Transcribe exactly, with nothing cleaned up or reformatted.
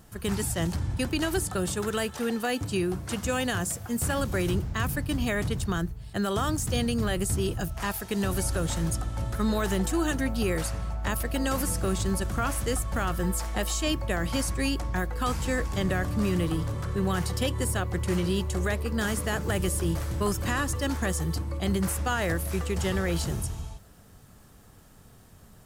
African descent, C U P E Nova Scotia would like to invite you to join us in celebrating African Heritage Month and the long-standing legacy of African Nova Scotians. For more than two hundred years, African Nova Scotians across this province have shaped our history, our culture, and our community. We want to take this opportunity to recognize that legacy, both past and present, and inspire future generations.